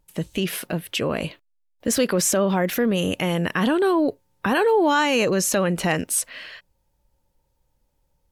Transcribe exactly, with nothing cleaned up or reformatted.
The Thief of Joy. This week was so hard for me, and I don't know, I don't know why it was so intense.